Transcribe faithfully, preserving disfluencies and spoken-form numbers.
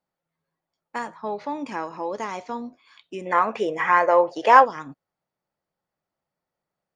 八號風球好大風，元朗田下路而家橫